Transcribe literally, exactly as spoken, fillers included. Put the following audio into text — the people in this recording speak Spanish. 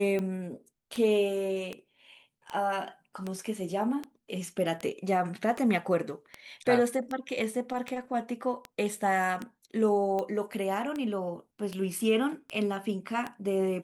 em, que, ah, ¿cómo es que se llama? Espérate, ya, espérate, me acuerdo. Pero Ah, este parque, este parque acuático está, lo, lo crearon y lo, pues lo hicieron en la finca de